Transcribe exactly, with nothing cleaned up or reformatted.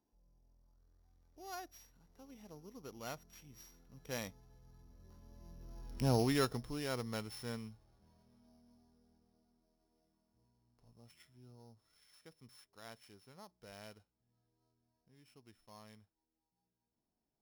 What? I thought we had a little bit left. Jeez. Okay. Yeah, well, we are completely out of medicine. Bloodlust trivial. She's got some scratches. They're not bad. Maybe she'll be fine.